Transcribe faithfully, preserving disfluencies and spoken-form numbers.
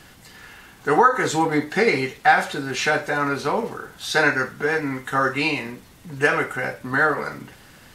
The workers will be paid after the shutdown is over. Senator Ben Cardin, Democrat, Maryland,